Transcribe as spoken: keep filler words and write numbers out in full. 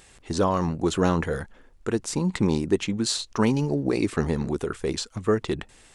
His arm was round her, but it seemed to me that she was straining away from him with her face averted.